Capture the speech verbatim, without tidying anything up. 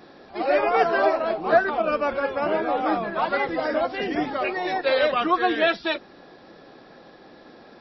Druga jeszcze